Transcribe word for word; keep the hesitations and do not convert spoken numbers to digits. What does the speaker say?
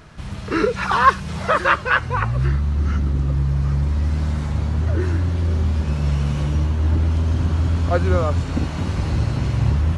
Hadi be bak.